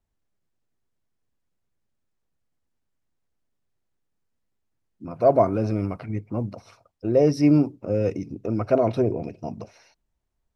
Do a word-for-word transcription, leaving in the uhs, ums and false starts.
ما طبعا لازم المكان يتنظف، لازم آه، المكان على طول يبقى متنظف.